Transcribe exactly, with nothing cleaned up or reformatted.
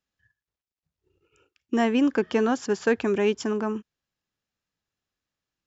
новинка кино с высоким рейтингом